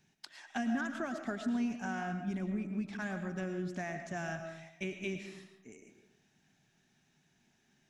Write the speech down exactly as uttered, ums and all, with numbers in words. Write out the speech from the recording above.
Uh, not for us personally. Um, you know, we, we kind of are those that uh, if